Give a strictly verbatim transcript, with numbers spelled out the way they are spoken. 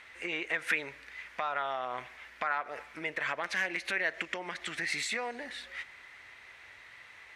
Y, en fin, para, para mientras avanzas en la historia, tú tomas tus decisiones.